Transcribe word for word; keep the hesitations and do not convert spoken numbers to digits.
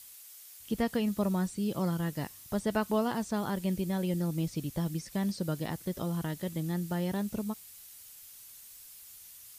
Kita ke informasi olahraga. Pesepak bola asal Argentina Lionel Messi ditahbiskan sebagai atlet olahraga dengan bayaran per